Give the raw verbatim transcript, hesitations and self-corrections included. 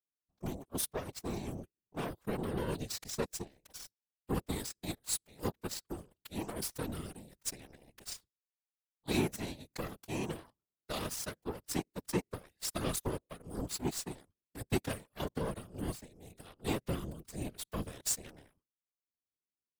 Bundesweitwählen nach Criminaljustice-Gesetzes, durch das Spielopus und Kinoszenarien cienīgas. Līdzīgi kā kino, tās seko cita citai, stāstot par mums visiem, ne tikai autoram nozīmīgām lietām un dzīves pavērsieniem.